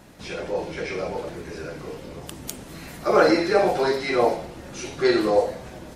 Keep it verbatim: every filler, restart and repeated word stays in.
c'era poco, cioè c'era poco perché si era ancora. Allora rientriamo un pochettino su quello